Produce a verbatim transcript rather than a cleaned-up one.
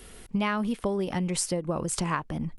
Now he fully understood what was to happen.